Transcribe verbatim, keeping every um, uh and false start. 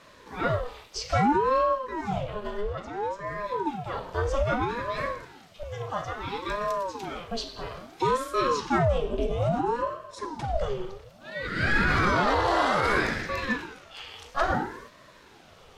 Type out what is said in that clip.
힘든 거잖아요. 힘든 거잖아요. 정말 알고 싶어요. 근데 우리는